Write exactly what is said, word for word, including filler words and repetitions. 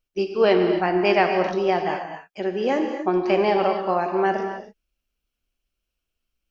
dituen bandera gorria da, erdian Montenegroko armarria.